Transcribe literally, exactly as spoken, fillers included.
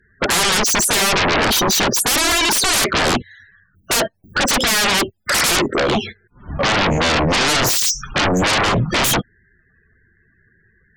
with online society relationships, not only historically, but particularly currently. Oh, there is a very big